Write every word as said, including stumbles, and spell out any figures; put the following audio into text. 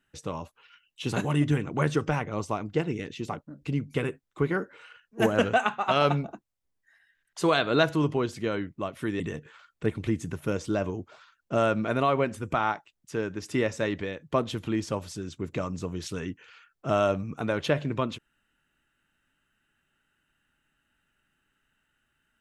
off. She's like, what are you doing? Like, where's your bag? I was like, I'm getting it. She's like, can you get it quicker? Or whatever. um, so whatever, left all the boys to go like through the day. They completed the first level. Um, and then I went to the back to this T S A bit, bunch of police officers with guns, obviously. Um, and they were checking a bunch of